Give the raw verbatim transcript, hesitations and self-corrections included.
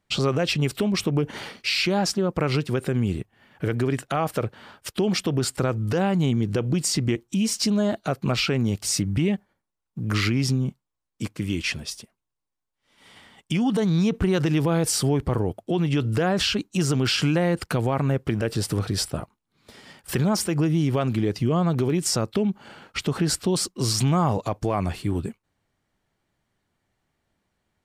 Наша задача не в том, чтобы счастливо прожить в этом мире, а, как говорит автор, в том, чтобы страданиями добыть себе истинное отношение к себе, к жизни и к вечности. Иуда не преодолевает свой порок. Он идет дальше и замышляет коварное предательство Христа. В тринадцатой главе Евангелия от Иоанна говорится о том, что Христос знал о планах Иуды.